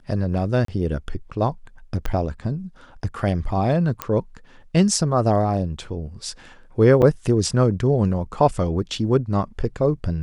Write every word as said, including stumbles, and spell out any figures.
and another he had a picklock, a pelican, a crampiron, a crook, and some other iron tools, wherewith there was no door nor coffer which he would not pick open.